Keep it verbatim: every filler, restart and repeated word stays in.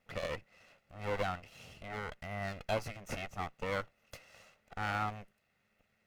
Okay, and go down here, and as you can see, it's not there. Um,